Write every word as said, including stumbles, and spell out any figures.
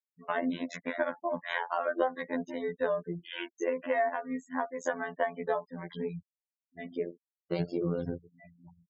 My need to be careful. I would love to continue talking. Take care. Happy, happy summer. Thank you, Doctor McLean. Thank you. Thank you, Elizabeth.